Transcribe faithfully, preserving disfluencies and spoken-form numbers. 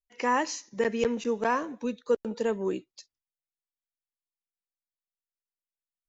cas devíem jugar vuit contra vuit.